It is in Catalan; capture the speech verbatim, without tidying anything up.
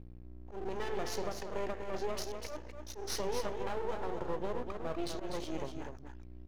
Culminant la seva carrera eclesiàstica, succeí a Pau en el rodon com a bisbe de Girona.